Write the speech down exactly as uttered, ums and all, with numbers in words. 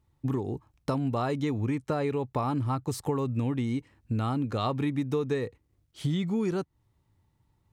ಒಬ್ರು ತಮ್ ಬಾಯ್ಗೆ ಉರಿತಾ ಇರೋ ಪಾನ್ ಹಾಕುಸ್ಕೊಳೋದ್ ನೋಡಿ ನಾನ್ ಗಾಬ್ರಿ ಬಿದ್ದೋದೆ. ಹೀಗೂ ಇರತ್